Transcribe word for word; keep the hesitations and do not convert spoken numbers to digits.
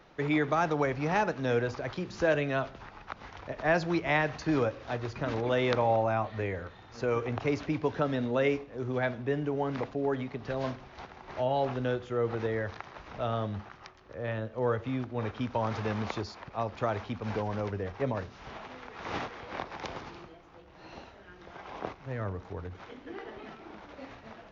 Here, by the way, if you haven't noticed, I keep setting up, as we add to it, I just kind of lay it all out there. So in case people come in late who haven't been to one before, you can tell them all the notes are over there. Um, and, or if you want to keep on to them, it's just, I'll try to keep them going over there. Yeah, Marty. They are recorded.